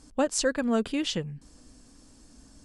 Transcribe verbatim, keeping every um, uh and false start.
What circumlocution?